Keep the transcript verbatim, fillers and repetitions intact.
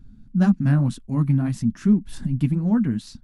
That man was organizing troops and giving orders.